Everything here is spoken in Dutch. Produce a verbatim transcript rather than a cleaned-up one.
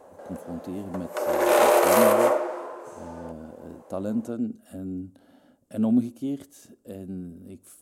confronteren met uh, uh, talenten en, en omgekeerd. En ik